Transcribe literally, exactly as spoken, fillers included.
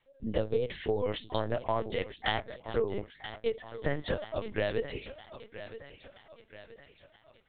The weight force on the object acts through its center of gravity.